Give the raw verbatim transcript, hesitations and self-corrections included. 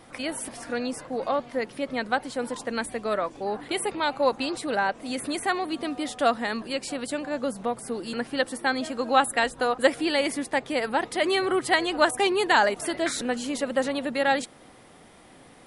Jest w schronisku od kwietnia dwa tysiące czternastego roku. Piesek ma około pięciu lat, jest niesamowitym pieszczochem. Jak się wyciąga go z boksu i na chwilę przestanie się go głaskać, to za chwilę jest już takie warczenie, mruczenie, głaskaj mnie dalej. Psy też na dzisiejsze wydarzenie wybieraliśmy